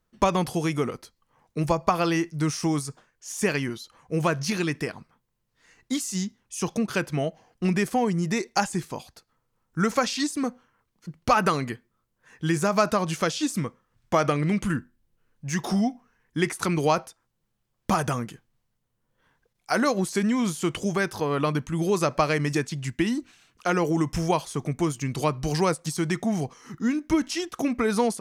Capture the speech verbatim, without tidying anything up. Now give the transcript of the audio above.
Pas d'intro rigolote. On va parler de choses sérieuses. On va dire les termes. Ici, sur Concrètement, on défend une idée assez forte. Le fascisme, pas dingue. Les avatars du fascisme, pas dingue non plus. Du coup, l'extrême droite, pas dingue. À l'heure où CNews se trouve être l'un des plus gros appareils médiatiques du pays, à l'heure où le pouvoir se compose d'une droite bourgeoise qui se découvre une petite complaisance